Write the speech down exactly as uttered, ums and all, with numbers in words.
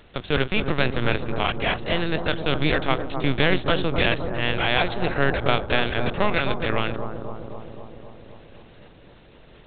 episode of the Preventive Medicine Podcast, and in this episode we are talking to two very special guests, and I actually heard about them and the program that they run